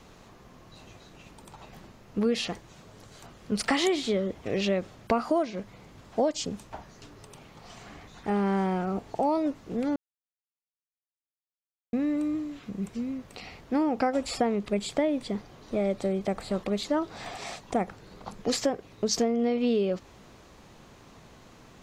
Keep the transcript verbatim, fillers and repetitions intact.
Выше. Ну скажите же, похоже. Очень. А, он, ну... Ну, короче, сами прочитаете. Я это и так все прочитал. Так, уста- установи